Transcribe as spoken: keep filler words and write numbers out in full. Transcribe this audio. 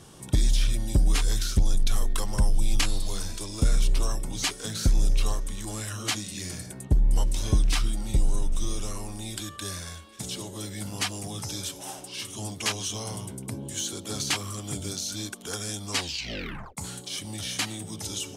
Bitch hit me with excellent top, got my wiener wet. The last drop was an excellent drop, but you ain't heard it yet. My plug treat me real good, I don't need a dad. Hit your baby mama with this, she gon' doze off. You said that's a hundred, that's it, that ain't no. Shimmy, shimmy with this.